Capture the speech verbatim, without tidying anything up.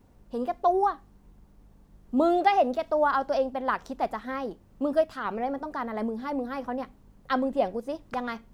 เห็นแก่ตัวมึงก็เห็นแก่ตัวเอาตัวเองเป็นหลักคิดแต่จะให้มึงเคยถามอะไรมันต้องการอะไรมึงให้มึงให้เขาเนี่ยอ่ะมึงเถียงกูสิยังไง